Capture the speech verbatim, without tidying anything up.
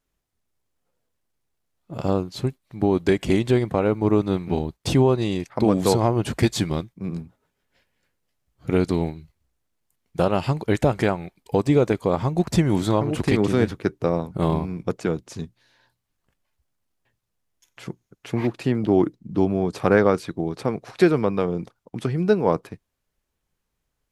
아, 솔, 뭐, 내 개인적인 바람으로는 음, 뭐, 티원이 한 또 번 더. 우승하면 좋겠지만, 음, 그래도 나는 한국, 일단 그냥 어디가 됐거나 한국 팀이 우승하면 한국 팀이 좋겠긴 우승해 해. 좋겠다. 어, 음, 맞지, 맞지. 주, 중국 팀도 너무 잘해가지고 참 국제전 만나면 엄청 힘든 것 같아.